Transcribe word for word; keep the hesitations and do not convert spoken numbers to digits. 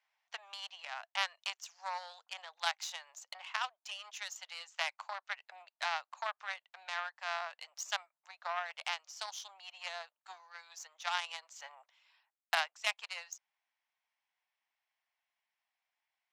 the media and its role in elections and how dangerous it is that corporate uh, corporate America in some regard and social media gurus and giants and uh, executives